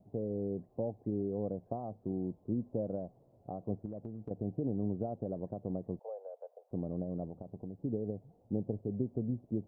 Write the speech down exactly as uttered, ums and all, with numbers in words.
se poche ore fa su Twitter ha consigliato tutti attenzione, non usate l'avvocato Michael Cohen perché insomma non è un avvocato come si deve, mentre si è detto di